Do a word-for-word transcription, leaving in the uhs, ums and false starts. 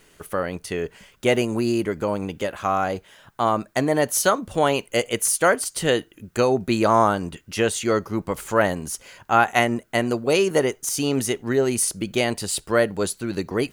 referring to getting weed or going to get high. Um, and then at some point, it, it starts to go beyond just your group of friends. Uh, and, and the way that it seems it really began to spread was through the grape